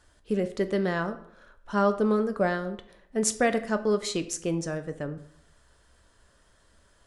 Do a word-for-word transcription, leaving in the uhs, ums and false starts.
He lifted them out, piled them on the ground, and spread a couple of sheepskins over them.